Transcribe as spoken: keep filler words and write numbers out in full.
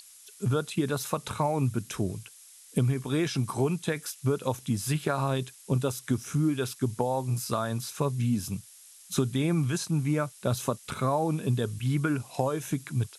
wird hier das Vertrauen betont. Im hebräischen Grundtext wird auf die Sicherheit und das Gefühl des Geborgenseins verwiesen. Zudem wissen wir, dass Vertrauen in der Bibel häufig mit